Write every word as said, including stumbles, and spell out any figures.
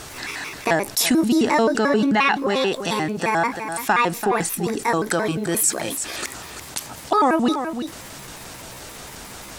the two V L going that way and the five fourths V L going this way. Or we